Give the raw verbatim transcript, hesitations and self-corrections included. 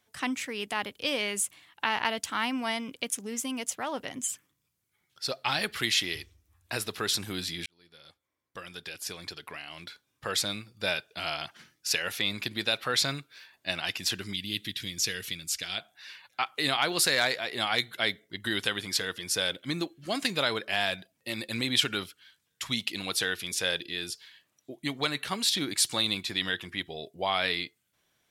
country that it is uh, at a time when it's losing its relevance. So I appreciate, as the person who is usually the burn the debt ceiling to the ground person, that uh, Seraphine can be that person, and I can sort of mediate between Seraphine and Scott. Uh, you know, I will say, I, I you know, I, I agree with everything Seraphine said. I mean, the one thing that I would add, and, and maybe sort of tweak in what Seraphine said, is you know, when it comes to explaining to the American people why